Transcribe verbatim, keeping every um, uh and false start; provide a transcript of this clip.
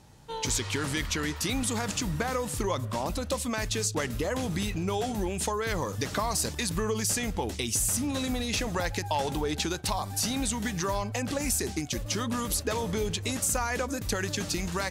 To secure victory, teams will have to battle through a gauntlet of matches where there will be no room for error. The concept is brutally simple, a single elimination bracket all the way to the top. Teams will be drawn and placed into two groups that will build each side of the thirty-two team bracket.